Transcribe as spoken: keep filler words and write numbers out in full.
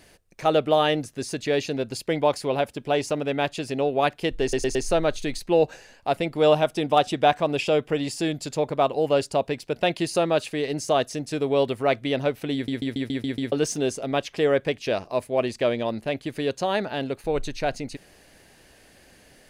colourblind, the situation that the Springboks will have to play some of their matches in all white kit. There's, there's, there's so much to explore. I think we'll have to invite you back on the show pretty soon to talk about all those topics. But thank you so much for your insights into the world of rugby, and hopefully you've, you've, you've, you've, you've, you've listeners a much clearer picture of what is going on. Thank you for your time, and look forward to chatting to you.